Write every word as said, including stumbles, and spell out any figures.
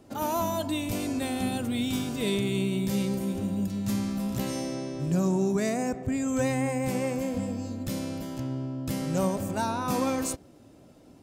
Ordinary day. No April rain, no flowers.